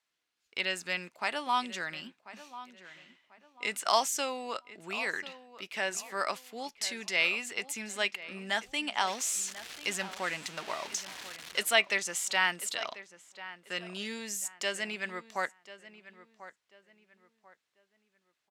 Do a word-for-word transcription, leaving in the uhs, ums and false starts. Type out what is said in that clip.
It has been quite a long journey. It's also weird because for a full two days, it seems like nothing else is important in the world. It's like there's a standstill. The news doesn't even report